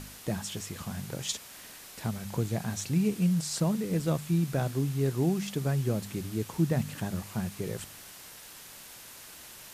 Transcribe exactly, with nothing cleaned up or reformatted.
دسترسی خواهند داشت. تمرکز اصلی این سال اضافی بر روی رشد و یادگیری کودک قرار خواهد گرفت.